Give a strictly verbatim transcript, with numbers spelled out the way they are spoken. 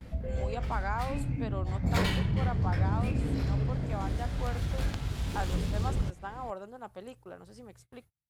muy apagados, pero no tanto por apagados, sino porque van de acuerdo a los temas que se están abordando en la película. No sé si me explico.